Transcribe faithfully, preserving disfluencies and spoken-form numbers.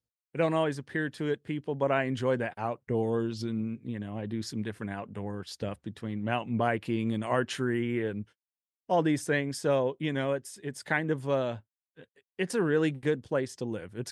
I don't always appear to it people, but I enjoy the outdoors, and, you know, I do some different outdoor stuff between mountain biking and archery and all these things. So, you know, it's it's kind of a it's a really good place to live. It's